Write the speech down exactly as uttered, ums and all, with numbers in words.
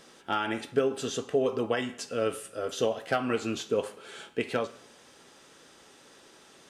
and it's built to support the weight of, of sort of cameras and stuff, because